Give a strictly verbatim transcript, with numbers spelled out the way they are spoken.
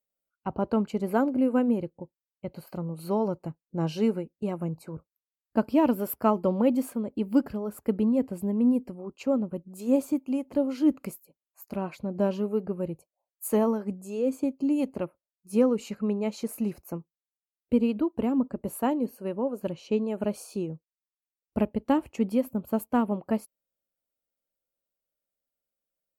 А потом через Англию в Америку, эту страну золота, наживы и авантюр. Как я разыскал дом Мэдисона и выкрал из кабинета знаменитого ученого десять литров жидкости. Страшно даже выговорить. Целых десять литров, делающих меня счастливцем. Перейду прямо к описанию своего возвращения в Россию. Пропитав чудесным составом костюм,